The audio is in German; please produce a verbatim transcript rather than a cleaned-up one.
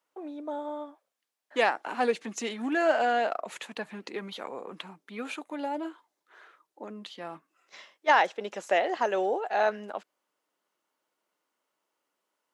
Mima. Ja, hallo, ich bin's, die Jule. Äh, auf Twitter findet ihr mich auch unter Bio-Schokolade. Und ja. Ja, ich bin die Christelle. Hallo. Ähm, auf